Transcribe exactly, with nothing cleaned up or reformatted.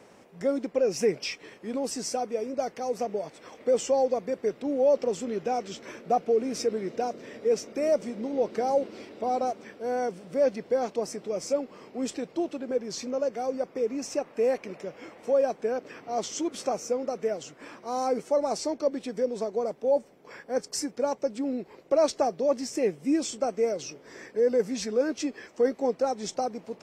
ganho de presente e não se sabe ainda a causa morte. O pessoal da B P T U, outras unidades da Polícia Militar, esteve no local para é, ver de perto a situação. O Instituto de Medicina Legal e a perícia técnica foi até a subestação da DESO. A informação que obtivemos agora há pouco é que se trata de um prestador de serviço da DESO. Ele é vigilante, foi encontrado em estado de